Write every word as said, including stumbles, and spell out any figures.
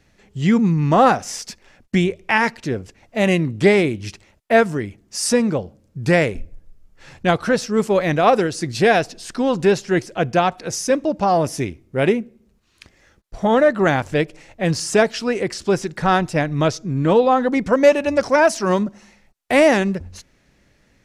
You must be active and engaged every single day. Now, Chris Rufo and others suggest school districts adopt a simple policy. Ready? Pornographic and sexually explicit content must no longer be permitted in the classroom, and